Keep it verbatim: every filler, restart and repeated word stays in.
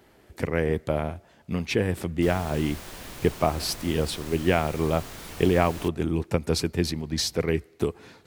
crepa, non c'è F B I che pasti a sorvegliarla e le auto dell'ottantasettesimo distretto